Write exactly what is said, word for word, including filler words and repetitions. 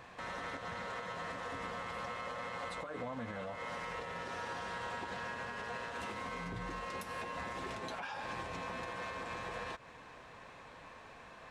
It's quite warm in here though.